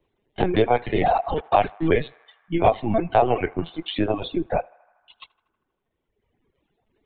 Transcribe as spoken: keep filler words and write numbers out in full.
També va crear el Parc Oest i va fomentar la reconstrucció de la ciutat.